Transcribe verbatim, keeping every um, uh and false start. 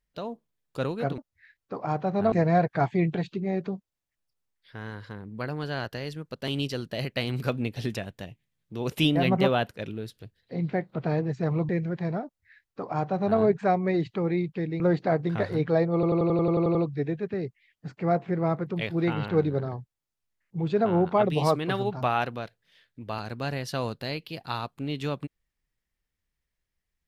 तो करोगे कर तुम? तो आता था ना, हाँ कहना यार काफी इंटरेस्टिंग है ये तो। हाँ हाँ, बड़ा मजा आता है इसमें, पता ही नहीं चलता है टाइम कब निकल जाता है। दो तीन यार घंटे मतलब बात कर लो इस पे। इनफैक्ट पता है, जैसे हम लोग टेंथ में थे ना, तो आता था ना वो हाँ एग्जाम में स्टोरी टेलिंग, मतलब स्टार्टिंग का हाँ हाँ एक लाइन वो लोग दे देते थे, उसके बाद फिर वहां पे तुम ए, पूरी एक स्टोरी हाँ बनाओ। मुझे ना वो हाँ, पार्ट अभी बहुत इसमें ना वो पसंद था। बार बार बार बार ऐसा होता है कि आपने जो अपनी